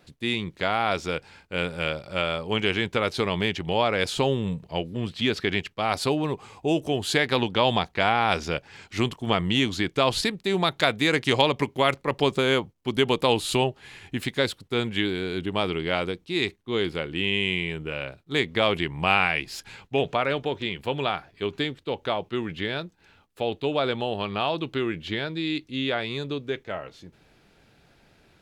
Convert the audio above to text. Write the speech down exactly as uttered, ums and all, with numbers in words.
ter em casa, uh, uh, uh, onde a gente tradicionalmente mora, é só um, alguns dias que a gente passa, ou, ou consegue alugar uma casa junto com amigos e tal, sempre tem uma cadeira que rola pro quarto para poder, poder botar o som e ficar escutando de, de madrugada. Que coisa linda, legal demais. Bom, para aí um pouquinho, vamos lá. Eu tenho que tocar o Pearl Jam, faltou o Alemão Ronaldo, o Pearl Jam e, e ainda o The Cars.